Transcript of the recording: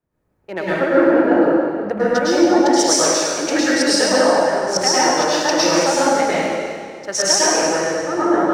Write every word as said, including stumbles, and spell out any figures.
In a further move, the Virginia legislature introduced a bill that established a joint subcommittee to study whether